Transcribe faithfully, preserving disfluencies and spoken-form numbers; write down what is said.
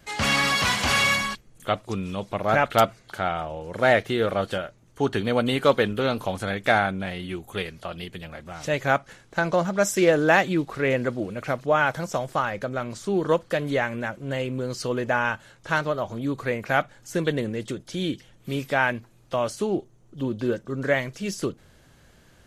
ครับคุณนพรัตน์ครับข่าวแรกที่เราจะพูดถึงในวันนี้ก็เป็นเรื่องของสถานการณ์ในยูเครนตอนนี้เป็นอย่างไรบ้างใช่ครับทางกองทัพรัสเซียและยูเครนระบุนะครับว่าทั้งสองฝ่ายกำลังสู้รบกันอย่างหนักในเมืองโซเลดาทางตะวันออกของยูเครนครับซึ่งเป็นหนึ่งในจุดที่มีการต่อสู้ดุเดือดรุนแรงที่สุด